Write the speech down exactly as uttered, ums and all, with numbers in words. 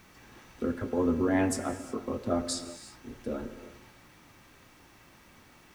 There are a couple other brands. I prefer Botox. We've done